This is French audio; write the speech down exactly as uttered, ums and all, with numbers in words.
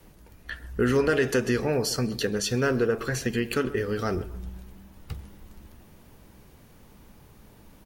Le journal est adhérent au Syndicat national de la presse agricole et rurale.